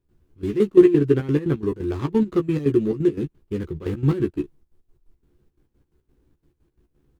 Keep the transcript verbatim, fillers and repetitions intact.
விலை குறைகிறதுனால நம்மளோட லாபம் கம்மி ஆயிடுமோன்னு எனக்கு பயமா இருக்கு.